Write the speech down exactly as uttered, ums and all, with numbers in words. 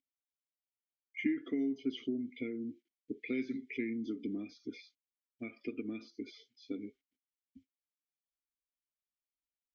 Hugh called his hometown the pleasant plains of Damascus, after Damascus, city.